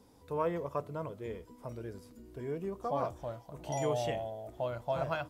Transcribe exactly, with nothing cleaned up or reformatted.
とはいえ若手なのでファンドレイズというよりかは企業支援